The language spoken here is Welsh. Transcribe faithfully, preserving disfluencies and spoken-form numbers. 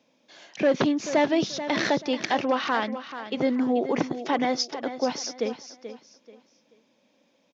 Roedd hi'n sefyll ychydig ar wahân iddyn nhw wrth ffenest y gwesty.